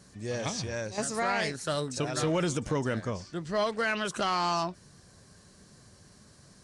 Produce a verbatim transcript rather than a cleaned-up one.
Yes, uh-huh. yes. That's, That's right. right. So, so, so what is the program called? The program is called